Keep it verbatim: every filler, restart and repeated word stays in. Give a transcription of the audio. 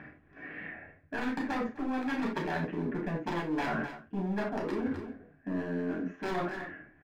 När det kan spåna lite grann kring potentiella innehåll. Så